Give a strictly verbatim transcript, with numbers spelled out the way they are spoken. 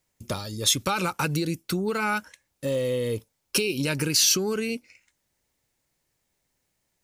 Italia. Si parla addirittura eh, che gli aggressori